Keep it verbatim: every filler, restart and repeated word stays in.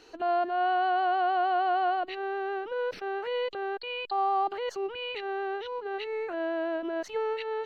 バナルムフレッドディターレスミユームユームスユー